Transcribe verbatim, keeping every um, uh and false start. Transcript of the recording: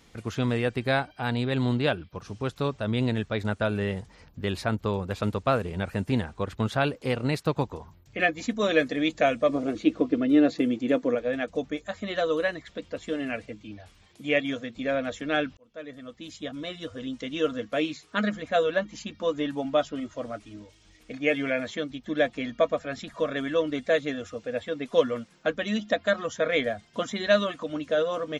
Repercusión mediática a nivel mundial, por supuesto, también en el país natal de, del Santo, del Santo Padre, en Argentina. Corresponsal Ernesto Coco. El anticipo de la entrevista al Papa Francisco, que mañana se emitirá por la cadena COPE, ha generado gran expectación en Argentina. Diarios de tirada nacional, portales de noticias, medios del interior del país han reflejado el anticipo del bombazo informativo. El diario La Nación titula que el Papa Francisco reveló un detalle de su operación de colon al periodista Carlos Herrera, considerado el comunicador mejor